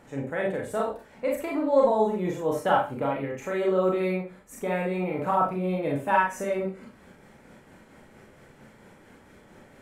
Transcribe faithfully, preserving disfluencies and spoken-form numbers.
printer. So it's capable of all the usual stuff. You got your tray loading, scanning and copying and faxing.